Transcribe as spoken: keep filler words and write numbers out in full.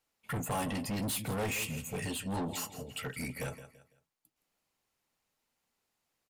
provided the inspiration for his wolf alter ego.